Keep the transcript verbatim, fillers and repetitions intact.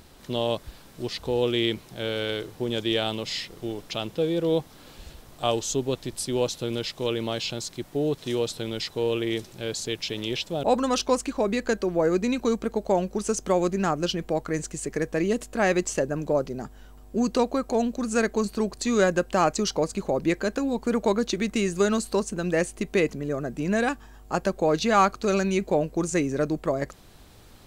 u školi Hunjadi Janoš u Čantaviru, a u Subotici u osnovnoj školi Majšanski put i u osnovnoj školi Sečenjištva. Obnova školskih objekata u Vojvodini, koju preko konkursa sprovodi nadležni pokrajinski sekretarijat, traje već sedam godina. U toku je konkurs za rekonstrukciju i adaptaciju školskih objekata, u okviru koga će biti izdvojeno sto sedamdeset pet miliona dinara, a također aktuelan je konkurs za izradu projekta.